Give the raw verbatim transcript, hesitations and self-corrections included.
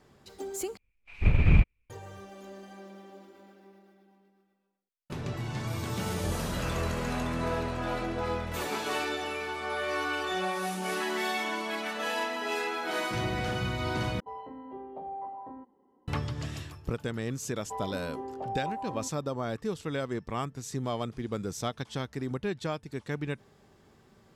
Sim. ප්‍රථමයෙන් සිරස්තල දැනට වසා දමා ඇති ඔස්ට්‍රේලියාවේ ප්‍රාන්ත සීමාවන් පිළිබඳ සාකච්ඡා කිරීමට ජාතික කැබිනට්